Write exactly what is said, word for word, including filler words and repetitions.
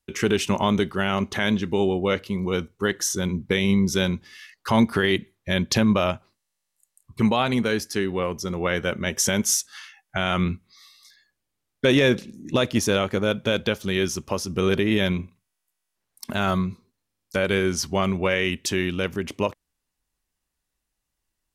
the traditional on the ground, tangible. We're working with bricks and beams and concrete and timber, combining those two worlds in a way that makes sense. Um, but yeah, like you said, Alka, that, that definitely is a possibility. And um, that is one way to leverage blockchain.